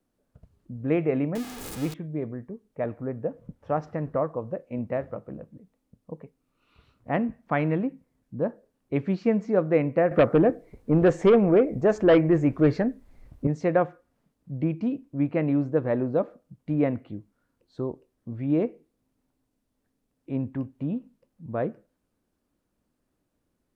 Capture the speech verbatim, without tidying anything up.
blade element, we should be able to calculate the thrust and torque of the entire propeller blade. Okay. And finally, the efficiency of the entire propeller in the same way, just like this equation, instead of dt we can use the values of T and Q. So, V A into T by